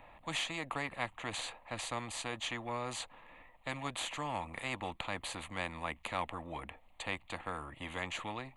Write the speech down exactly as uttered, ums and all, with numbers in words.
Was she a great actress, as some said she was? And would strong, able types of men like Cowperwood take to her eventually?